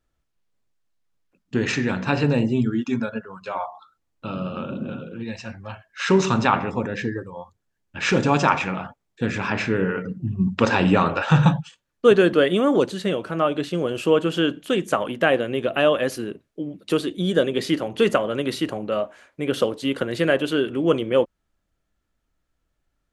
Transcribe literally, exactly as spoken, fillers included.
对，是这样，它现在已经有一定的那种叫呃，有点像什么收藏价值或者是这种呃社交价值了，确实还是嗯不太一样的。对对对，因为我之前有看到一个新闻说，就是最早一代的那个 iOS 五，就是一的那个系统，最早的那个系统的那个手机，可能现在就是如果你没有